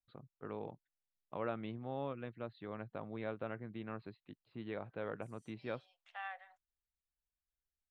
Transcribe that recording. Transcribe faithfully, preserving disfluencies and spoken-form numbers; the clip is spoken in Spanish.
cosas. Pero ahora mismo la inflación está muy alta en Argentina. No sé si, ti- si llegaste a ver las Sí, noticias. claro.